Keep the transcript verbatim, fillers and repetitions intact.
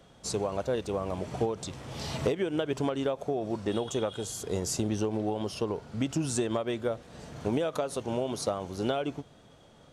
sebwanga taleetebwanga mu kkooti ebyo byonna bye tumalirako obudde n'okuteekako ensimbi z'omuwi w'omusolo bituzze emabega mu myaka asatu mu omusanvu ze naali